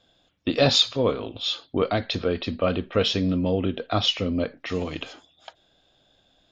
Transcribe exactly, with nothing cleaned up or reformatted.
The S-foils were activated by depressing the molded astromech droid.